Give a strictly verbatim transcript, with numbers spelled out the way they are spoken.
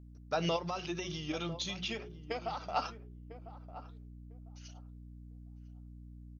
Ben normalde de giyiyorum çünkü.